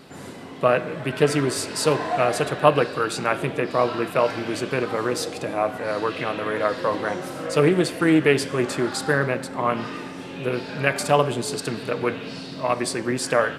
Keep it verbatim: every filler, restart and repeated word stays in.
But because he was so uh, such a public person, I think they probably felt he was a bit of a risk to have uh, working on the radar program. So he was free basically to experiment on the next television system that would obviously restart